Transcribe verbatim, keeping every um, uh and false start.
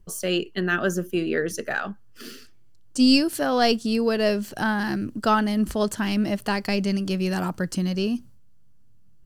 state, and that was a few years ago. Do you feel like you would have um, gone in full time if that guy didn't give you that opportunity?